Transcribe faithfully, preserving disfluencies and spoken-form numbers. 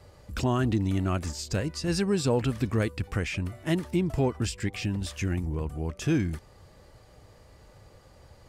declined in the United States as a result of the Great Depression and import restrictions during World War Two.